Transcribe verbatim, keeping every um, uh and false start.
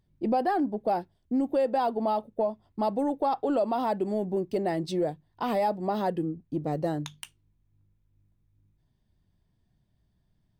Ibadan bụkwa nnukwu ebe agụmakwụkwọ ma bụrụkwa ụlọ mahadum mbụ nke Naịjirịa, aha ya bụ Mahadum Ibadan.